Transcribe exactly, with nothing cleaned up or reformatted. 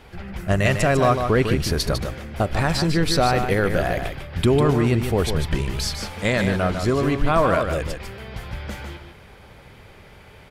an anti-lock braking system, a passenger side airbag, door reinforcement beams, and an auxiliary power outlet.